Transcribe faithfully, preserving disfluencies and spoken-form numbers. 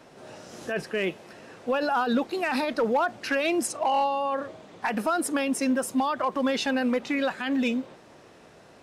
That's great. Well, uh, looking ahead, what trends or advancements in the smart automation and material handling